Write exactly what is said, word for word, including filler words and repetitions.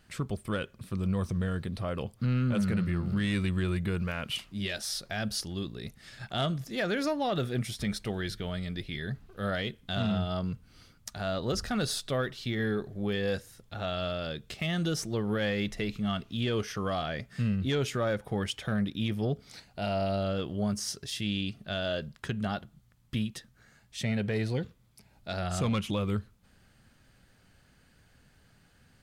triple threat for the North American title. Mm. That's going to be a really, really good match. Yes, absolutely. Um, yeah, there's a lot of interesting stories going into here. All right. Mm. Um, uh, let's kind of start here with uh, Candice LeRae taking on Io Shirai. Mm. Io Shirai, of course, turned evil uh, once she uh, could not beat Shayna Baszler. Um, so much leather.